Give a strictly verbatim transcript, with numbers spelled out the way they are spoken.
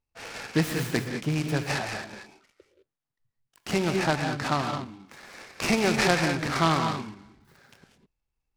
This is the gate of heaven. King of heaven, come. King of heaven, come.